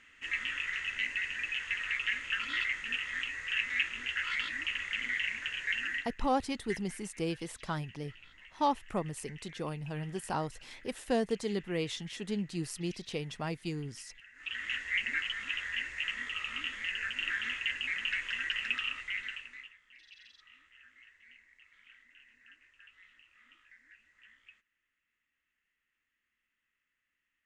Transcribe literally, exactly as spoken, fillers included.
I parted with Missus Davis kindly, half promising to join her in the south if further deliberation should induce me to change my views.